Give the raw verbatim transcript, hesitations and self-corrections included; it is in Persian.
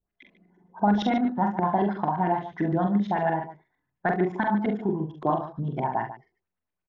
هاشم از بغل خواهرش جدا می‌شود و به سمت فرودگاه می‌دود.